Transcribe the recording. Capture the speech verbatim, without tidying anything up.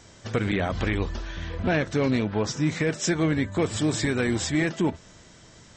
prvi april. Najaktualnije u Bosni i Hercegovini, kod susjeda i u svijetu.